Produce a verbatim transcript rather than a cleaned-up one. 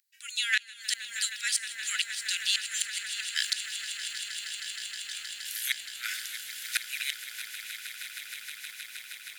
por një rajon të një pas bukurit të librit të filmat.